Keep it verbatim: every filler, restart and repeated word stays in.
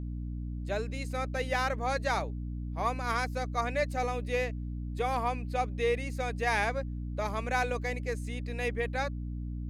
जल्दीसँ तैयार भऽ जाउ! हम अहाँसँ कहने छलहुँ जे जँ हम सब देरीसँ जायब तऽ हमरा लोकनिकेँ सीट नहि भेटत।